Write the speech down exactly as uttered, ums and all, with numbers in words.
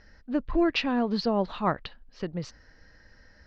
"The poor child is all heart," said Miss